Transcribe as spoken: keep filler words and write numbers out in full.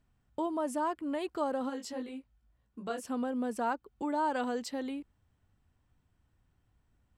ओ मजाक नहि कऽ रहल छलीह, बस हमर मजाक उड़ा रहल छलीह।